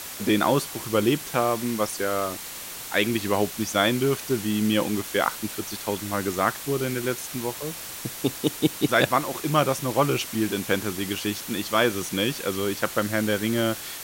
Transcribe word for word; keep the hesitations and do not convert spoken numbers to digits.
den Ausbruch überlebt haben, was ja eigentlich überhaupt nicht sein dürfte, wie mir ungefähr achtundvierzigtausend Mal gesagt wurde in der letzten Woche. Seit wann auch immer das eine Rolle spielt in Fantasy-Geschichten, ich weiß es nicht. Also ich habe beim Herrn der Ringe